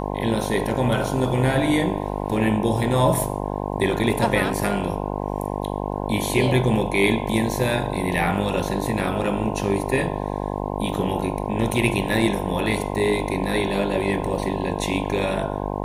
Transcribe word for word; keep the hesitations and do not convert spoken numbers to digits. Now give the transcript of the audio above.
él no sé, está conversando con alguien, ponen voz en off de lo que él está Ajá. pensando. Y siempre sí. como que él piensa en el amor, o sea, él se enamora mucho, ¿viste? Y como que no quiere que nadie los moleste, que nadie le haga la vida imposible a la chica.